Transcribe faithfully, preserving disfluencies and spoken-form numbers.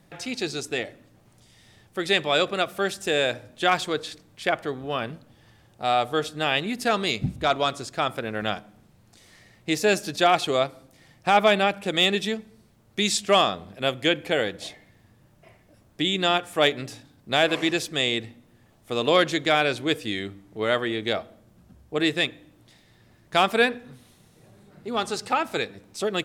teaches us there. For example, I open up first to Joshua ch- chapter one, uh, verse nine. You tell me if God wants us confident or not. He says to Joshua, "Have I not commanded you? Be strong and of good courage. Be not frightened, neither be dismayed, for the Lord your God is with you wherever you go." What do you think? Confident? He wants us confident. Certainly